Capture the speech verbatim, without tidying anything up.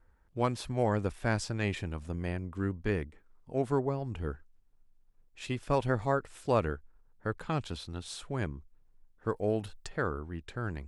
Once more the fascination of the man grew big, overwhelmed her. She felt her heart flutter, her consciousness swim, her old terror returning.